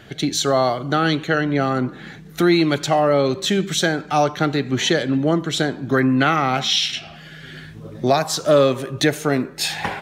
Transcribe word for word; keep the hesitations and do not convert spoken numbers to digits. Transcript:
Petite Syrah, nine Carignan, three Mataro, two percent Alicante Bouschet, and one percent Grenache. Lots of different